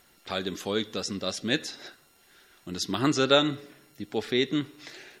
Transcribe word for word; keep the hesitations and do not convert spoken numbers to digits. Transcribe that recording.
teilt dem Volk das und das mit. Und das machen sie dann, die Propheten.